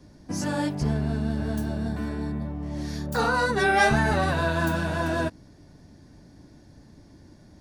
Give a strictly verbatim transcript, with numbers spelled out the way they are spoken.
So I've done on the run.